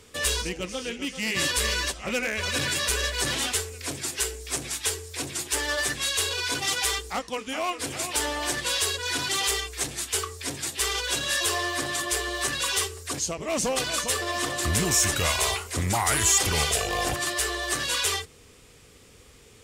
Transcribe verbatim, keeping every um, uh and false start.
നീ കണ്ടല്ലേ എനിക്ക് അതല്ലേ acordeón sabroso música maestro